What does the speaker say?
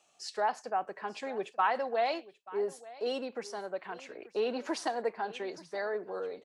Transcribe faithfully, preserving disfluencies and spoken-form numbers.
stressed about the country, which by the way, is eighty percent of the country. eighty percent of the country is very worried